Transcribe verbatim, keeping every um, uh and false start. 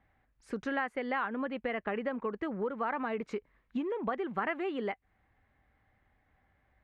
சுற்றுலா செல்ல அனுமதி பெற கடிதம் கொடுத்து ஒரு வாரம் ஆயிடுச்சு, இன்னும் பதில் வரவே இல்ல.